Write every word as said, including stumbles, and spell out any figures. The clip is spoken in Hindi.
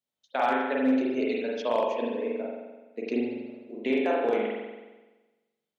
स्टार्ट करने के लिए एक अच्छा ऑप्शन रहेगा। लेकिन डेटा पॉइंट